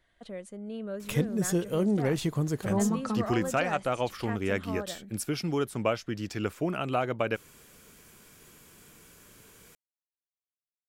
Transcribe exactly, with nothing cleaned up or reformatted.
Kenntnisse irgendwelche Konsequenzen? Die Polizei hat darauf schon reagiert. Inzwischen wurde zum Beispiel die Telefonanlage bei der